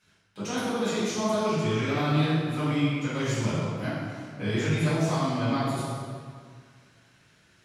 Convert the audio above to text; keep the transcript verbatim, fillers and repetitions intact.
to często będę się trzymał za życie, jeżeli ona nie zrobi czegoś złego. Nie? Jeżeli zaufam matce